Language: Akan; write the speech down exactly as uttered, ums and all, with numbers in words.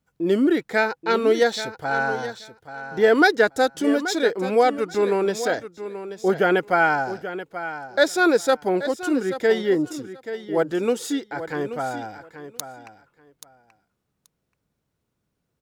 Nimirika ano yɛ hye paa. Deɛ magyata tumi kyere mmoa dodo no ne sɛ odwane paa. Ɛsiane sɛ pɔnkɔ tu mmirika yie nti wɔde no si akan paa.